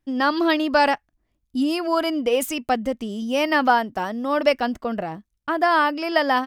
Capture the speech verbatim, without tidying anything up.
ನಮ್ ಹಣೀಬಾರ! ಈ ಊರಿನ್ ದೇಸೀ ಪದ್ಧತಿ ಏನವ ಅಂತ ನೋಡ್ಬೇಕ್ ಅಂದ್ಕೊಂಡ್ರ ಅದ ಆಗ್ಲಿಲ್ಲಲಾ.